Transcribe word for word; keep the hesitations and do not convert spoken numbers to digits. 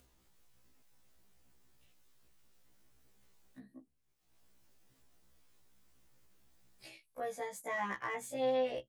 Ujú. Pues hasta hace